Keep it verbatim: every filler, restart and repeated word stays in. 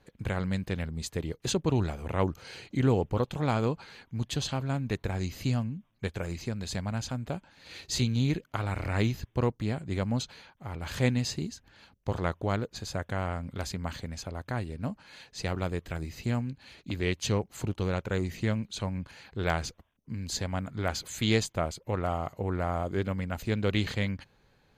realmente en el misterio. Eso por un lado, Raúl. Y luego, por otro lado, muchos hablan de tradición, de tradición de Semana Santa, sin ir a la raíz propia, digamos, a la génesis por la cual se sacan las imágenes a la calle, ¿no? Se habla de tradición y, de hecho, fruto de la tradición son las, semana, las fiestas o la, o la denominación de origen